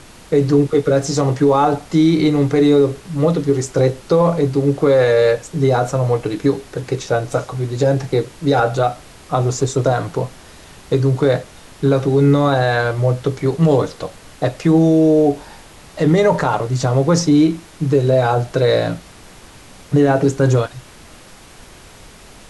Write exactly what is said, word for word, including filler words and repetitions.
e dunque i prezzi sono più alti in un periodo molto più ristretto e dunque li alzano molto di più perché c'è un sacco più di gente che viaggia allo stesso tempo e dunque l'autunno è molto più, molto, è più, è meno caro, diciamo così, delle altre, delle altre stagioni.